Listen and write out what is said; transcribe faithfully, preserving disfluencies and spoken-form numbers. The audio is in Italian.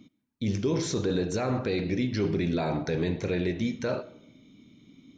Il dorso delle zampe è grigio brillante mentre le dita